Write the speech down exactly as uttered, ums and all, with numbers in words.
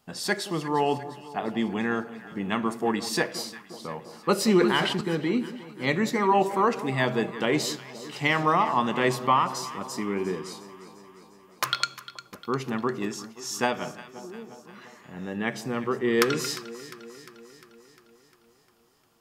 A six was rolled. That would be winner, would be number forty-six. So let's see what Ashley's going to be. Andrew's going to roll first. We have the dice camera on the dice box. Let's see what it is. The first number is seven. And the next number is